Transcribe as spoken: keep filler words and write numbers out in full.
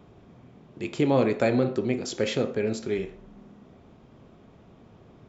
They came out of retirement to make a special appearance today